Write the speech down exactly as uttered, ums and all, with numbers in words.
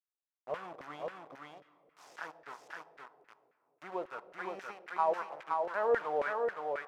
Hungry, hungry, psycho, psycho. He was a crazy, powerful, paranoid, paranoid.